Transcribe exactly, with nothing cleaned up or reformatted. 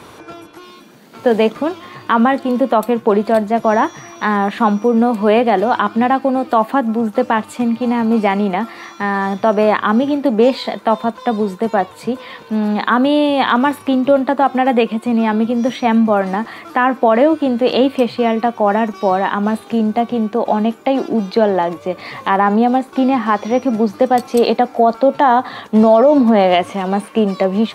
তো দেখুন আমার কিন্তু ত্বকের পরিচর্যা করা সম্পূর্ণ হয়ে গেল। আপনারা কোনো তফাৎ বুঝতে পারছেন কি না আমি জানি না, তবে আমি কিন্তু বেশ তফাৎটা বুঝতে পারছি। আমি আমার স্কিন টোনটা তো আপনারা দেখেছেনই, আমি কিন্তু শ্যামবর্ণা, তারপরেও কিন্তু এই ফেসিয়ালটা করার পর আমার স্কিনটা কিন্তু অনেকটাই উজ্জ্বল লাগছে। আর আমি আমার স্কিনে হাত রেখে বুঝতে পারছি এটা কতটা নরম হয়ে গেছে আমার স্কিনটা। ভীষণ